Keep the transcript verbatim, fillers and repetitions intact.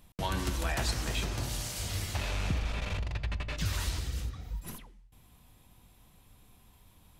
One last mission.